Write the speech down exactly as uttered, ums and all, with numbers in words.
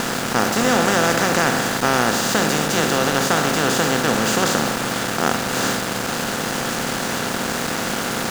啊，今天我们也来看看啊，圣经借着这个上帝借着圣经对我们说什么啊。